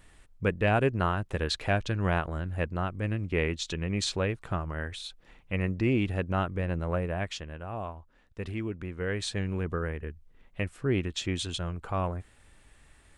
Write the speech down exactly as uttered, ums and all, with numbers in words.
but doubted not that as Captain Rattlin had not been engaged in any slave commerce, and indeed had not been in the late action at all, that he would be very soon liberated, and free to choose his own calling.